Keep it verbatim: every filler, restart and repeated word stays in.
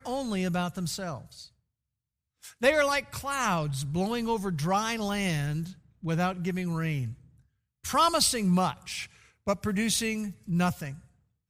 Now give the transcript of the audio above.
only about themselves. They are like clouds blowing over dry land without giving rain, promising much, but producing nothing.